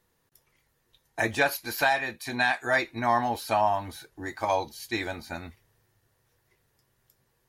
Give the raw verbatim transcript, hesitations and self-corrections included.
I just decided to not write normal songs, recalled Stevenson.